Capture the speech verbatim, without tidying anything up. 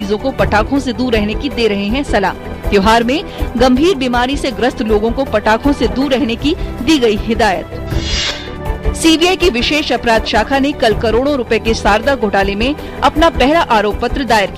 मरीजों को पटाखों से दूर रहने की दे रहे हैं सलाह। त्योहार में गंभीर बीमारी से ग्रस्त लोगों को पटाखों से दूर रहने की दी गई हिदायत। सीबीआई की विशेष अपराध शाखा ने कल करोड़ों रुपए के शारदा घोटाले में अपना पहला आरोप पत्र दायर